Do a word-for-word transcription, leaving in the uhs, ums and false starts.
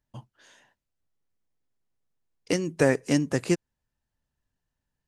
انت انت كده